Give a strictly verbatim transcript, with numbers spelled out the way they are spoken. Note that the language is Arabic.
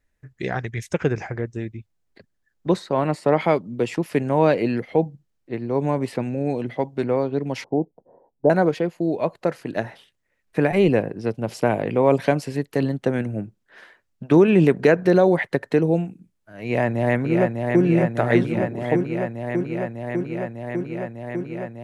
يعني بيفتقد الحاجات زي دي. بص، هو انا الصراحه بشوف ان هو الحب اللي هما بيسموه الحب اللي هو غير مشروط، ده انا بشايفه اكتر في الاهل، في العيله ذات نفسها، اللي هو الخمسه سته اللي انت منهم، دول اللي بجد لو احتجت لهم يعني هيعملوا لك يعني كل اللي انت عايزه، والحب